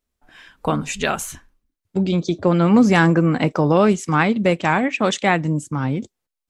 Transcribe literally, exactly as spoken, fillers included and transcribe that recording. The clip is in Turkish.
konuşacağız. Bugünkü konuğumuz yangın ekoloğu İsmail Beker. Hoş geldin İsmail.